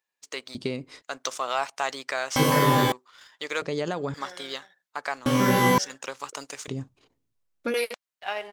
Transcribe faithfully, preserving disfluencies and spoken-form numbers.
de Iquique, Antofagasta, Arica, Sincrodu. Yo creo que allá el agua es más tibia. Acá no. El centro es bastante fría. Pero, a ver,